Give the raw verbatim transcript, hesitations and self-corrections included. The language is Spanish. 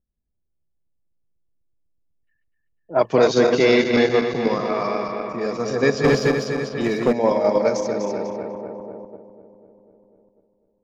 Ah, por eso hay que ir mejor como a, si vas a hacer eso, ir como a horas,